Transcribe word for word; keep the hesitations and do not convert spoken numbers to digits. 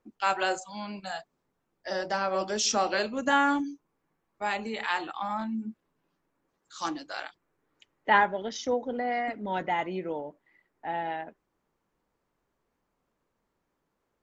قبل از اون در واقع شاغل بودم ولی الان خانه دارم. در واقع شغل مادری رو